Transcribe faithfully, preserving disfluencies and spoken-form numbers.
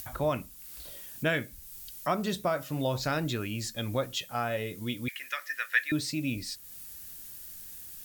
back on. Now, I'm just back from Los Angeles, in which I we, we conducted a video series